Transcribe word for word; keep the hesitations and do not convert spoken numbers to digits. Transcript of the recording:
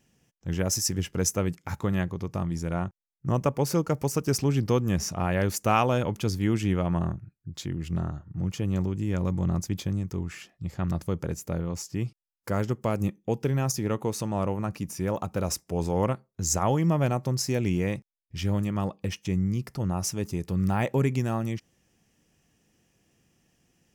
Takže asi si vieš predstaviť, ako nejako to tam vyzerá. No a tá posielka v podstate slúži dodnes a ja ju stále občas využívam a či už na mučenie ľudí alebo na cvičenie, to už nechám na tvojej predstavivosti. Každopádne od trinásť rokov som mal rovnaký cieľ a teraz pozor, zaujímavé na tom cieli je, že ho nemal ešte nikto na svete, je to najoriginálnejšie.